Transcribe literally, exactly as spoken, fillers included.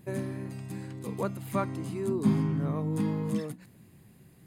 But what the fuck do you know?